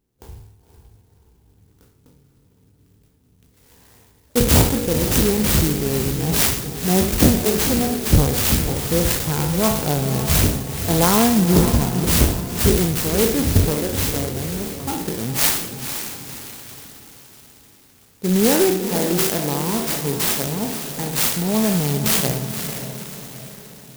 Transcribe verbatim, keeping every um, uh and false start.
Accessibility and keyworthiness makes an excellent choice for first-time rock owners, allowing newcomers to enjoy the thrill of sailing with confidence. The Miura carries a large headsail and a smaller mainsail.